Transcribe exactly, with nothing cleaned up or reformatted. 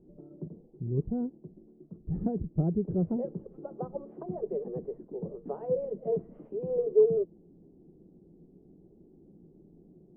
Lothar? Der alte Partykrasser? Ja, warum feiern wir in einer Disco? Weil es vielen jungen